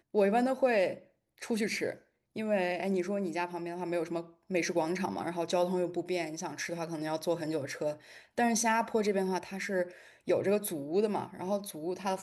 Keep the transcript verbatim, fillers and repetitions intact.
我一般都会出去吃，因为哎，你说你家旁边的话没有什么美食广场嘛，然后交通又不便，你想吃的话可能要坐很久的车。但是新加坡这边的话，它是有这个祖屋的嘛，然后祖屋它的